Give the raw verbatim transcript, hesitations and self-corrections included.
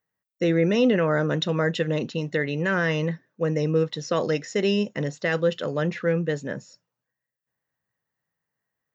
They remained in Orem until March of nineteen thirty-nine, when they moved to Salt Lake City and established a lunchroom business.